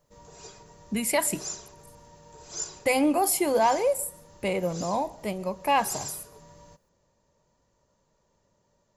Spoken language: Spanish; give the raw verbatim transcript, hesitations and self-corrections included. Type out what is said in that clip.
Dice así, tengo ciudades, pero no tengo casas.